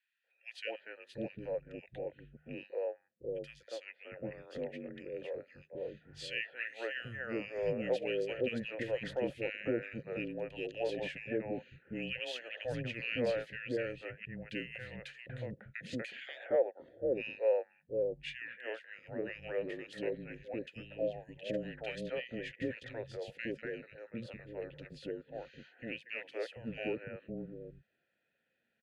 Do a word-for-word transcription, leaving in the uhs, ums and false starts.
Once in, it's not in the book. Um, it doesn't say whether it's actually right. See, right here, uh, explains that it does not trust the Fae, and when the blood was shown, ruling according to the giants, appears that he would do if he took Excalibur. Um, she argues rather than trust things went to the core of the story destiny, he should trust his faith in him and sacrifice to the sword. He goes back to the sword and